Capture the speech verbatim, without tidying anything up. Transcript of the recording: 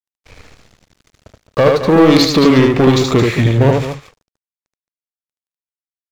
Открой историю поиска фильмов.